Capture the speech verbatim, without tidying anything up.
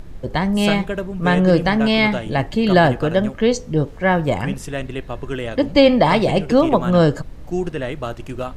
người ta nghe, mà người ta nghe là khi lời của Đấng Christ được rao giảng. Đức tin đã giải cứu một người